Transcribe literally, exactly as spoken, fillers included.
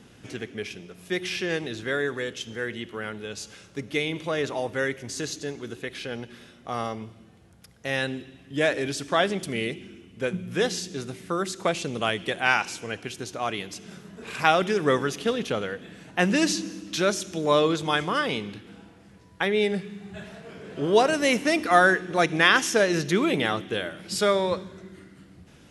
scientific mission. The fiction is very rich and very deep around this. The gameplay is all very consistent with the fiction. Um, and yet it is surprising to me that this is the first question that I get asked when I pitch this to audience. How do the rovers kill each other? And this just blows my mind. I mean, what do they think are, like, NASA is doing out there? So